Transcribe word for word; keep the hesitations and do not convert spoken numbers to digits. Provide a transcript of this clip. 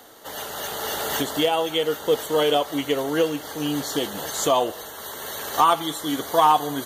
Just the alligator clips right up, we get a really clean signal. So obviously the problem is